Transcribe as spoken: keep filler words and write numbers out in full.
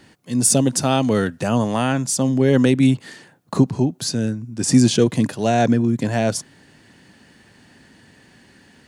in the summertime or down the line somewhere, maybe Coop Hoops and the Caesar Show can collab. Maybe we can have